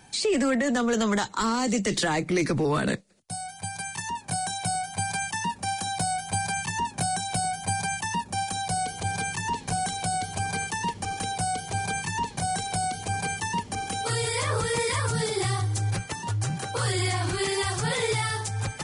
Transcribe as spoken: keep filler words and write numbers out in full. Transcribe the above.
ഇതുകൊണ്ട് നമ്മൾ നമ്മുടെ ആദ്യത്തെ ട്രാക്കിലേക്ക് പോവാണ്.